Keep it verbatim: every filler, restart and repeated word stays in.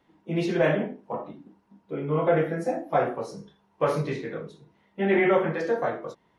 Initial value forty, तो इन दोनों का डिफरेंस है फाइव परसेंट परसेंटेज के टर्म्स में, यानी रेट ऑफ इंटरेस्ट है फाइव परसेंट।